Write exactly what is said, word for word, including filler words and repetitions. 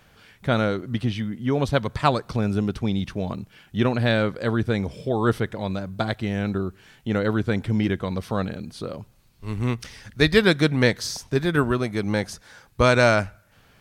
kind of, because you, you almost have a palate cleanse in between each one. You don't have everything horrific on that back end or, you know, everything comedic on the front end. So mm-hmm. They did a good mix. They did a really good mix. But uh,